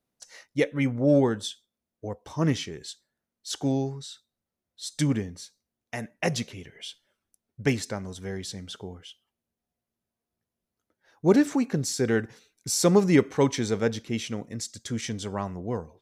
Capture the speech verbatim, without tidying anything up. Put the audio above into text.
yet rewards or punishes schools, students, and educators based on those very same scores. What if we considered some of the approaches of educational institutions around the world?